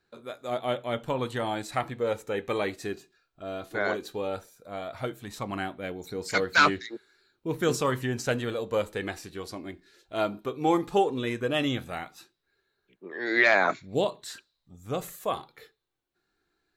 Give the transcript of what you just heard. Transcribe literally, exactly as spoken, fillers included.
I, I apologise. Happy birthday, belated, uh, for yeah. what it's worth. Uh, hopefully someone out there will feel sorry for you. We'll feel sorry for you and send you a little birthday message or something. Um, but more importantly than any of that, yeah. what the fuck